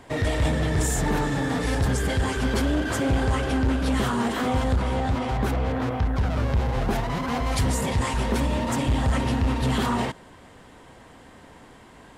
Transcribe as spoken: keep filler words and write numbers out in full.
Twisted like a pigtail, I can make your heart fail. Twisted like a pigtail, I can make your heart